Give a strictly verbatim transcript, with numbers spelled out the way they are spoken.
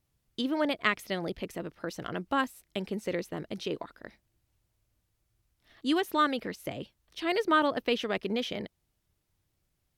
even when it accidentally picks up a person on a bus and considers them a jaywalker. U S lawmakers say China's model of facial recognition